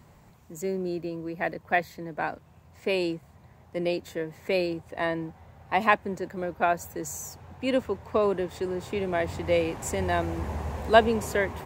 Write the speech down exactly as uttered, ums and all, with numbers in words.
Zoom meeting, we had a question about faith, the nature of faith, and I happened to come across this beautiful quote of Srila Sridhar Maharaj today. It's in um, Loving Search